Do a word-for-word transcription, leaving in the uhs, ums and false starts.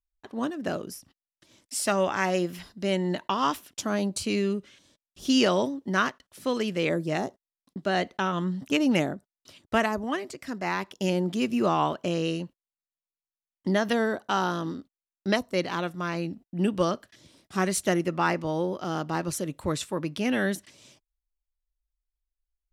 one of those. So I've been off trying to heal, not fully there yet, but um, getting there. But I wanted to come back and give you all a another um, method out of my new book, How to Study the Bible, uh, Bible Study Course for Beginners.